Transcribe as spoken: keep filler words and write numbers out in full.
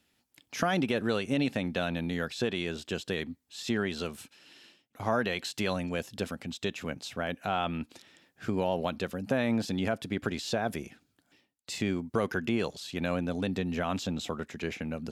trying to get really anything done in New York City is just a series of heartaches dealing with different constituents, right? Um, who all want different things, and you have to be pretty savvy to broker deals, you know, in the Lyndon Johnson sort of tradition of the